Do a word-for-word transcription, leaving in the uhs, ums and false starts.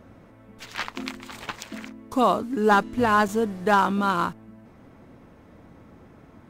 called La Plaza Dama.